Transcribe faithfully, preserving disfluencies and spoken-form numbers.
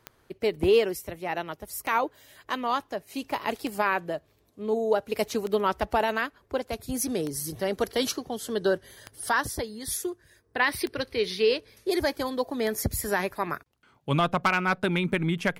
perder ou extraviar a nota fiscal, a nota fica arquivada no aplicativo do Nota Paraná por até quinze meses. Então é importante que o consumidor faça isso para se proteger e ele vai ter um documento se precisar reclamar. O Nota Paraná também permite a criação